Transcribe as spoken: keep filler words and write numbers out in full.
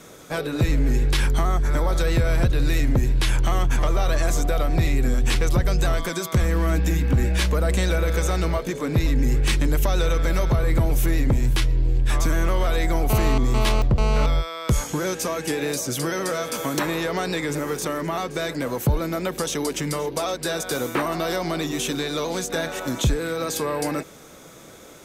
Had to leave me, huh? And watch out, yeah, had to leave me, huh? A lot of answers that I'm needing. It's like I'm dying cause this pain run deeply, but I can't let her cause I know my people need me. And if I let up, ain't nobody gon' feed me. So ain't nobody gon' feed me. Real talk, yeah, this is real rap. On any of my niggas, never turn my back. Never falling under pressure, what you know about that? Instead of blowing all your money, you should lay low and stack and chill, that's what I wanna